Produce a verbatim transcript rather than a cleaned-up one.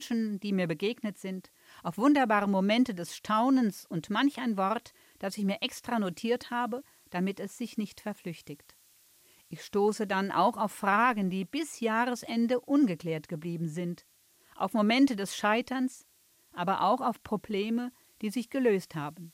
Menschen, die mir begegnet sind, auf wunderbare Momente des Staunens und manch ein Wort, das ich mir extra notiert habe, damit es sich nicht verflüchtigt. Ich stoße dann auch auf Fragen, die bis Jahresende ungeklärt geblieben sind, auf Momente des Scheiterns, aber auch auf Probleme, die sich gelöst haben.